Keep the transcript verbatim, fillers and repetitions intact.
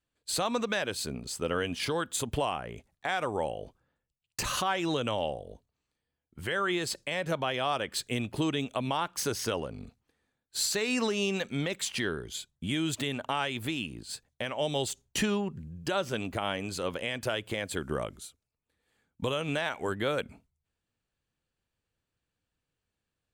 Some of the medicines that are in short supply: Adderall, Tylenol, various antibiotics, including amoxicillin, saline mixtures used in I Vs, and almost two dozen kinds of anti-cancer drugs. But other than that, we're good.